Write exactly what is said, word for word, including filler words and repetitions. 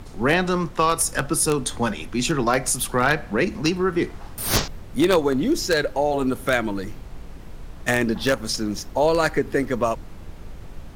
Random Thoughts episode twenty. Be sure to like, subscribe, rate, and leave a review. You know, when you said All in the Family and the Jeffersons, all I could think about